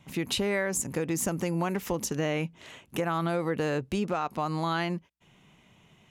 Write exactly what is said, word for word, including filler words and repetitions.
off your chairs and go do something wonderful today. Get on over to Bebop Online.